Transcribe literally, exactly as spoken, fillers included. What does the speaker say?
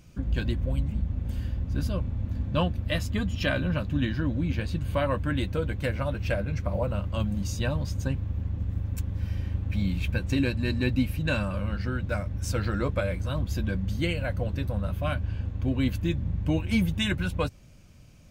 qui a des points de vie. C'est ça. Donc, est-ce qu'il y a du challenge dans tous les jeux? Oui, j'ai essayé de faire un peu l'état de quel genre de challenge je peux avoir dans Omniscience, tu sais. Puis, tu sais, le, le, le défi dans un jeu, dans ce jeu-là, par exemple, c'est de bien raconter ton affaire pour éviter, pour éviter le plus possible